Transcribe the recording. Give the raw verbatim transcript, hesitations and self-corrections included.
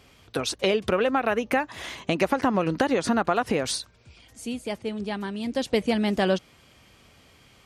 El problema radica en que faltan voluntarios. Ana Palacios. Sí, se hace un llamamiento especialmente a los